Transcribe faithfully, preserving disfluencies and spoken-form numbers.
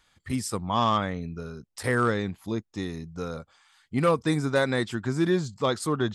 peace of mind, the terror inflicted, the, you know, things of that nature, because it is like sort of